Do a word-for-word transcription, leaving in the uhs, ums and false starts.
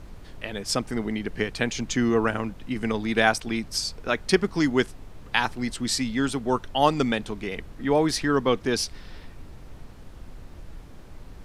And it's something that we need to pay attention to around even elite athletes. Like typically with athletes, we see years of work on the mental game. You always hear about this